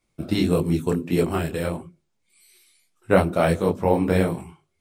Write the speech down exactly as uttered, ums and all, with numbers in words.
ที่ก็มีคนเตรียมให้แล้วร่างกายก็พร้อมแล้ว